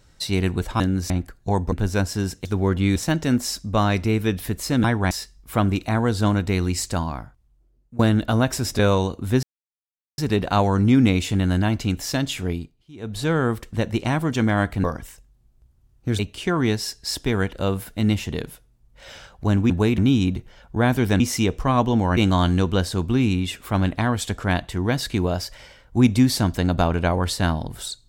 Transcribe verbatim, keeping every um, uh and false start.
associated with Hines or possesses the word used. Sentence by David Fitzsimmons from the Arizona Daily Star. When Alexis Still visited our new nation in the nineteenth century, he observed that the average American birth. Here's a curious spirit of initiative. When we wait in need, rather than we see a problem or acting on noblesse oblige from an aristocrat to rescue us, we do something about it ourselves.